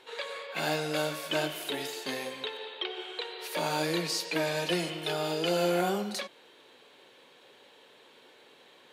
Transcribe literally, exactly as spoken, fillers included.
I love everything. Fire spreading all around.